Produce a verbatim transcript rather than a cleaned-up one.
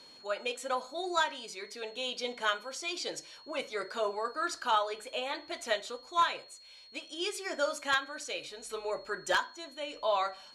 Well, it makes it a whole lot easier to engage in conversations with your coworkers, colleagues, and potential clients. The easier those conversations, the more productive they are,